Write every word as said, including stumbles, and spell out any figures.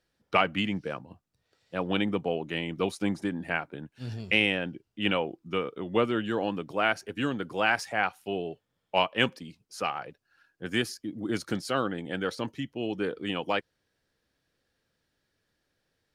by beating Bama and winning the bowl game. Those things didn't happen. Mm-hmm. And, you know, the whether you're on the glass, if you're in the glass half full or empty side, this is concerning. And there's some people that, you know, like